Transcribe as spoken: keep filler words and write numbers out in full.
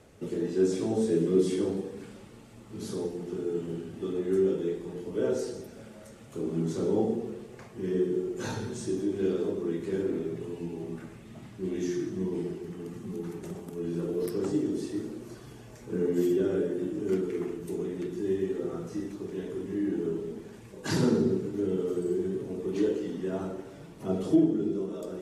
Localisation, ces notions sont euh, donné lieu à des controverses, comme nous le savons, et c'est une des raisons pour lesquelles nous, nous, les, nous, nous, nous les avons choisis aussi. Euh, il y a, euh, pour éviter un titre bien connu, euh, le, on peut dire qu'il y a un trouble dans la